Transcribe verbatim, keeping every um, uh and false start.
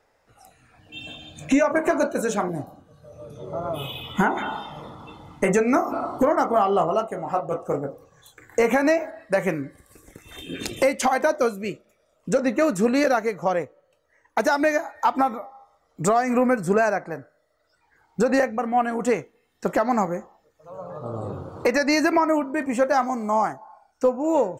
কি অপেক্ষা করতেছে সামনে? হ্যাঁ, এই জন্য কোনো না কোনো আল্লাহ ওয়ালাকে মহাব্বত করবেন। এখানে দেখেন এই ছয়টা তসবিহ যদি কেউ ঝুলিয়ে রাখে ঘরে, আচ্ছা আপনি আপনার ড্রয়িং রুমের ঝুলায় রাখলেন, যদি একবার মনে উঠে তো কেমন হবে? এটা দিয়ে যে মনে উঠবে বিষয়টা এমন নয়, তবুও